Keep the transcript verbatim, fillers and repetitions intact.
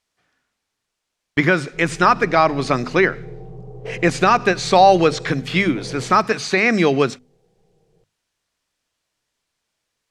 Because it's not that God was unclear. It's not that Saul was confused. It's not that Samuel was